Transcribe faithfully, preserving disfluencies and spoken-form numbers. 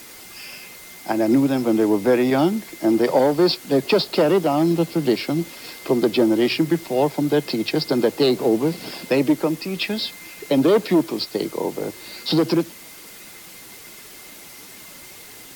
And I knew them when they were very young, and they always, they just carried on the tradition from the generation before, from their teachers, then they take over, they become teachers, and their pupils take over. So that